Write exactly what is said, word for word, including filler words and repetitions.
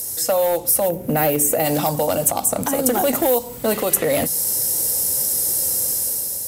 so so nice and humble, and it's awesome. So I it's a really it. cool, really cool experience.